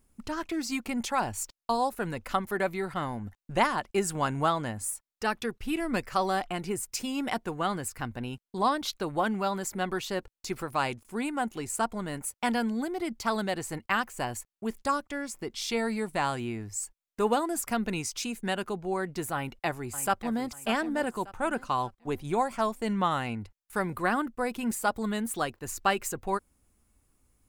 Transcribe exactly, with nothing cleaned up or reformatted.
Doctors you can trust, all from the comfort of your home. That is One Wellness. Doctor Peter McCullough and his team at The Wellness Company launched the One Wellness membership to provide free monthly supplements and unlimited telemedicine access with doctors that share your values. The Wellness Company's Chief Medical Board designed every supplement and medical protocol with your health in mind. From groundbreaking supplements like the Spike Support